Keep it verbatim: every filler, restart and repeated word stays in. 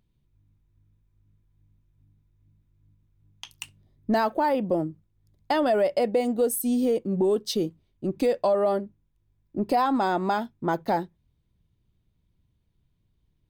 N'Akwa Ibom, e nwere ebe ngosi ihe mgbe ochie nke Oron nke a ma ama maka